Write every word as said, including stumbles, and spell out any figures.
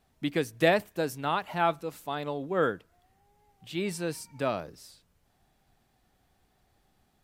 because death does not have the final word. Jesus does.